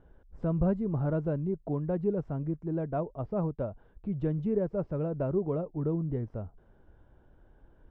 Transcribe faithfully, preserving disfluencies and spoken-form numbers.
संभाजी महाराजांनी कोंडाजीला सांगितलेला डाव असा होता की जंजिऱ्याचा सगळा दारुगोळा उडवून द्यायचा.